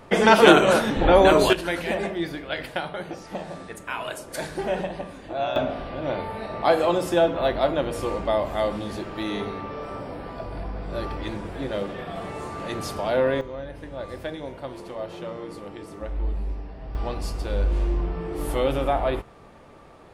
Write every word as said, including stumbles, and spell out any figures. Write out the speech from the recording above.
No, no one, one should make any music like ours. It's ours. um, yeah. I honestly, I, like, I've never thought about our music being like, in, you know, inspiring or anything. Like, if anyone comes to our shows or hears the record and wants to further that idea.